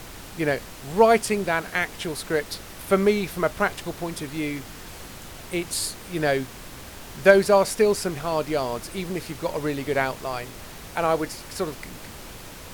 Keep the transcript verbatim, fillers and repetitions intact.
you know, writing that actual script, for me, from a practical point of view, it's, you know, those are still some hard yards, even if you've got a really good outline. And I would sort of